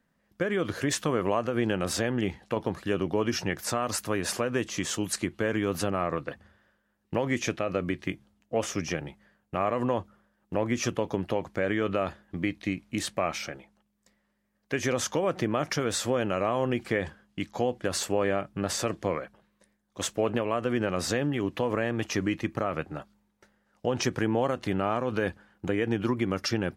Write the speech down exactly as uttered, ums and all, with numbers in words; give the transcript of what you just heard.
Period Hristove vladavine na zemlji tokom hiljadugodišnjeg carstva je sljedeći sudski period za narode. Mnogi će tada biti osuđeni. Naravno, mnogi će tokom tog perioda biti i spašeni. Te će raskovati mačeve svoje na raonike i koplja svoja na srpove. Gospodnja vladavina na zemlji u to vreme će biti pravedna. On će primorati narode da jedni drugima čine